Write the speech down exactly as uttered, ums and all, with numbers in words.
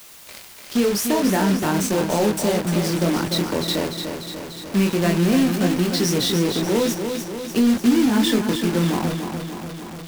Kiełsak dan pasel ovce blizu domače koče. Nekega dne Fantič zašel v gozd in ni našel poti domov.